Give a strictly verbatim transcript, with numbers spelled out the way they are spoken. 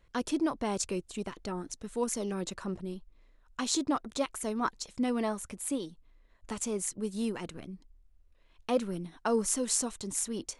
I could not bear to go through that dance before so large a company. I should not object so much if no one else could see. That is, with you, Edwin. Edwin, oh, so soft and sweet,